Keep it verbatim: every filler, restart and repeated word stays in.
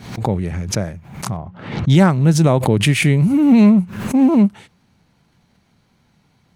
狗也还在，哦，一样，那只老狗继续，嗯嗯。